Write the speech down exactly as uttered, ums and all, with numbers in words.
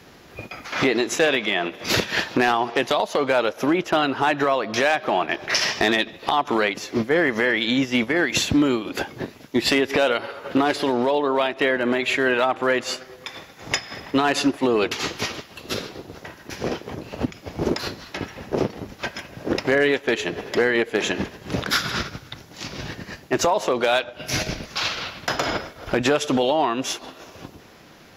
getting it set again. Now, it's also got a three ton hydraulic jack on it, and it operates very, very easy, very smooth. You see it's got a nice little roller right there to make sure it operates nice and fluid. Very efficient, very efficient. It's also got adjustable arms